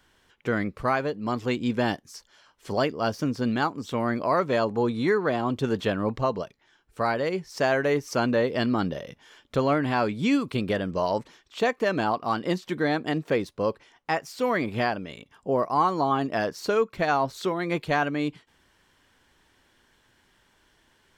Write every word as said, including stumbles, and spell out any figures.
During private monthly events, flight lessons and mountain soaring are available year-round to the general public, Friday, Saturday, Sunday, and Monday. To learn how you can get involved, check them out on Instagram and Facebook at Soaring Academy or online at SoCal Soaring Academy.